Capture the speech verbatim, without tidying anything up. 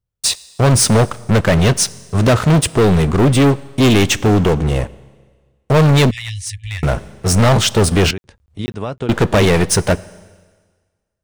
Он смог, наконец, вдохнуть полной грудью и лечь поудобнее. Он не боялся плена, знал, что сбежит, едва только появится так.